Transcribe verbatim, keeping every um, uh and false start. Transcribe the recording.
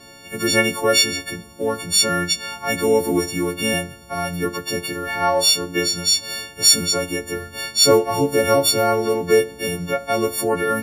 If there's any questions or concerns, I go over with you again on your particular house or business as soon as I get there. So I hope that helps out a little bit, and I look forward to earning